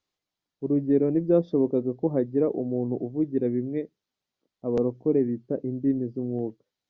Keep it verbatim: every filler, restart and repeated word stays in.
Urugero, ntibyashobokaga ko hagira umuntu uvugira bimwe abarokore bita indimi z'umwuka.